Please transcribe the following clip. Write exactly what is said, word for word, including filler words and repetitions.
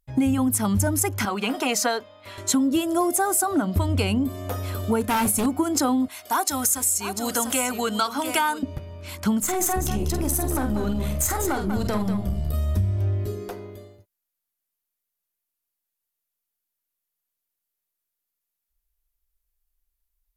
利用沉浸式投影技術，重現澳洲森林風景，為大小觀眾打造實時互動嘅玩樂空間，同棲身其中嘅生物們親密互動。